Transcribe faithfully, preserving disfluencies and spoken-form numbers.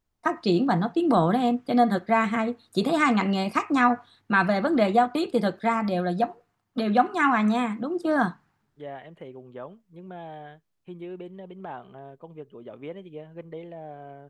phát triển và nó tiến bộ đó em. Cho nên thực ra hai chỉ thấy hai ngành nghề khác nhau mà về vấn đề giao tiếp thì thực ra đều là giống đều giống nhau à nha, đúng chưa? Dạ em thấy cũng giống, nhưng mà hình như bên bên mảng à, công việc của giáo viên ấy chị kia, gần đây là